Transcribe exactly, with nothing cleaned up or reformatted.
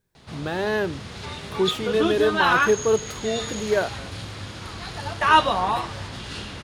Ma'am, खुशी ने मेरे माथे पर थूक दिया।